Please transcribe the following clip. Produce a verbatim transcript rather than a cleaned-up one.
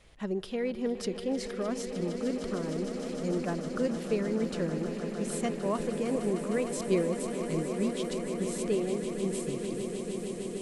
Having carried him to King's Cross in good time, and got a good fare in return, he set off again in great spirits, and reached the stand in safety.